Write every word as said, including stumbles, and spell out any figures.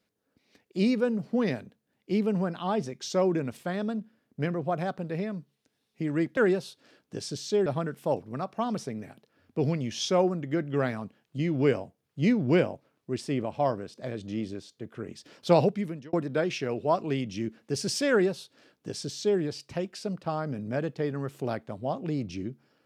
Even when, even when Isaac sowed in a famine, remember what happened to him? He reaped serious. This is serious a hundredfold. We're not promising that. But when you sow into good ground, you will, you will receive a harvest as Jesus decrees. So I hope you've enjoyed today's show. What leads you? This is serious. This is serious. Take some time and meditate and reflect on what leads you